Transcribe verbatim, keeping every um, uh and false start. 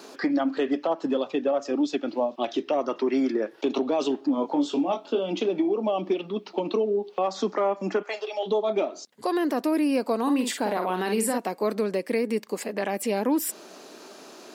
Când ne-am creditat de la Federația Rusă pentru a achita datoriile pentru gazul consumat, în cele din urmă am pierdut controlul asupra întreprinderii Moldova Gaz. Comentatorii economici care au analizat acordul de credit cu Federația Rusă